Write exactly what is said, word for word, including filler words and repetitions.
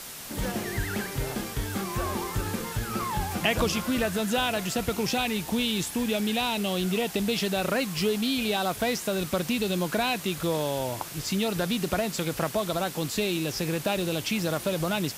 Eccoci qui la Zanzara, Giuseppe Cruciani qui in studio a Milano, in diretta invece da Reggio Emilia alla festa del Partito Democratico. Il signor David Parenzo che fra poco avrà con sé il segretario della C I S A Raffaele Bonanni.